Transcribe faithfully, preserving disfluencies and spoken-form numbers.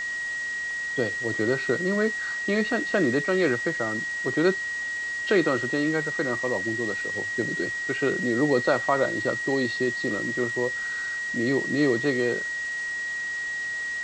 对，我觉得是因为因为像像你的专业是非常，我觉得这一段时间应该是非常好找工作的时候，对不对？就是你如果再发展一下多一些技能，就是说你有你有这个